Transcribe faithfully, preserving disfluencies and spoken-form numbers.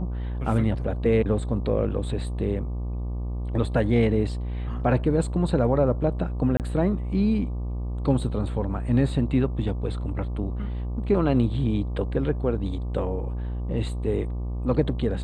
Avenida Perfecto. Plateros, con todos los, este, los talleres, Ajá. para que veas cómo se elabora la plata, cómo la extraen y cómo se transforma. En ese sentido, pues ya puedes comprar tú, que un anillito, que el recuerdito, este, lo que tú quieras.